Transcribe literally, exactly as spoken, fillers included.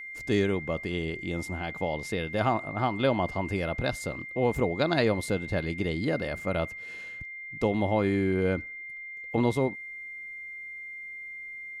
det är rubbat i, i en sån här kvalserie. Det han, handlar om att hantera pressen. Och frågan är ju om Södertälje grejer det, för att de har ju, om de så